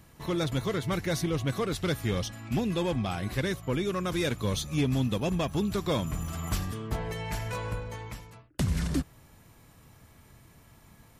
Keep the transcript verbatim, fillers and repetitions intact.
Con las mejores marcas y los mejores precios. Mundo Bomba, en Jerez, Polígono Naviercos y en mundobomba punto com.